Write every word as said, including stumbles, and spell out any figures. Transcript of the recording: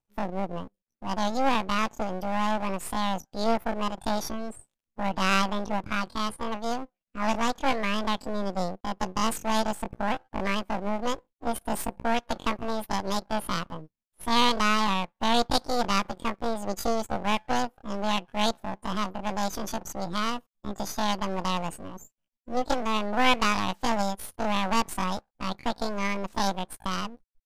for movement. Whether you are about to enjoy one of Sarah's beautiful meditations or dive into a podcast interview, I would like to remind our community that the best way to support the Mindful Movement is to support the companies that make this happen. Sarah and I are very picky about the companies we choose to work with, and we are grateful to have the relationships we have and to share them with our listeners. You can learn more about our affiliates through our website by clicking on the Favorites tab.